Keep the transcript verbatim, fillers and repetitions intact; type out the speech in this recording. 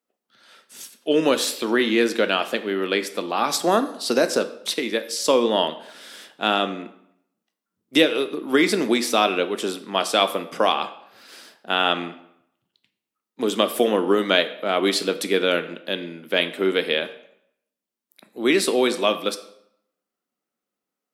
almost three years ago now, I think we released the last one. So that's a, geez, that's so long. Um, yeah, the reason we started it, which is myself and Pra, um, was my former roommate. Uh, we used to live together in, in Vancouver here. We just always loved listening.